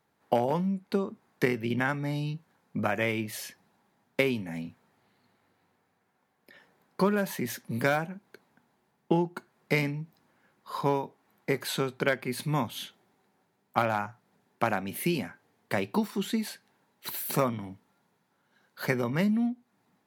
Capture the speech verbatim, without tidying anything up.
Oonto te dinamei bareis einai. Kolasis gar uk en ho exotrakismos, ala paramithia, kai kufusis phthonu, gedomenu